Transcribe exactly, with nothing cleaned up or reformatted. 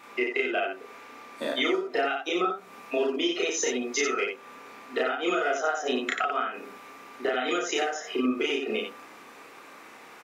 jettee ilaallu yoo daa'ima mormii keessa hin jirre daa'ima rasaasa hin qabaanne daa'ima siyaasa hin beekne